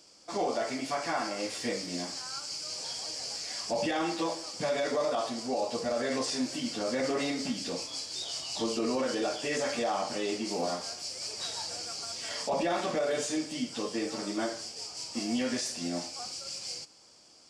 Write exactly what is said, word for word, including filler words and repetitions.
La coda che mi fa cane è femmina. Ho pianto per aver guardato il vuoto, per averlo sentito e averlo riempito col dolore dell'attesa che apre e divora. Ho pianto per aver sentito dentro di me il mio destino.